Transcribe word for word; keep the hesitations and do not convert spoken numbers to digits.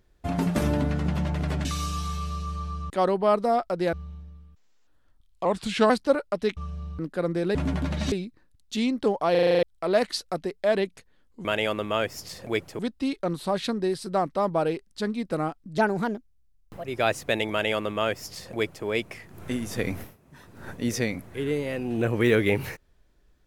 ਕਾਰੋਬਾਰ ਦਾ ਅਧਿਐਨ ਅਰਥ ਸ਼ਾਸਤਰ ਅਤੇ ਕਰਨ ਦੇ ਲਈ ਚੀਨ ਤੋਂ ਆਏ ਅਲੈਕਸ ਅਤੇ Eric money on the most week to ਵਿੱਤੀ ਅਨੁਸ਼ਾਸਨ ਦੇ ਸਿਧਾਂਤਾਂ ਬਾਰੇ ਚੰਗੀ ਤਰ੍ਹਾਂ ਜਾਣੂ ਹਨ। What are you guys spending money on the most week to week? Eating. Eating. Eating and a video game.